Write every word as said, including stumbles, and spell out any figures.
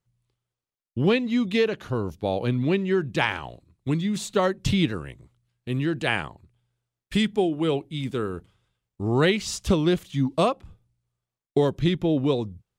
When you get a curveball and when you're down, when you start teetering and you're down, people will either race to lift you up or people will